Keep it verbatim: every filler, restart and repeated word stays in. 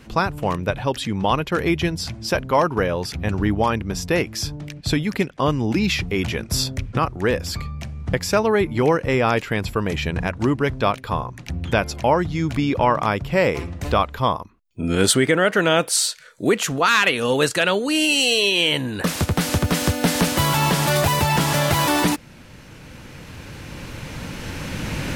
platform that helps you monitor agents, set guardrails, and rewind mistakes, so you can unleash agents, not risk. Accelerate your A I transformation at Rubrik dot com. That's R U B R I K dot com. This week in Retronauts, which Wario is gonna win?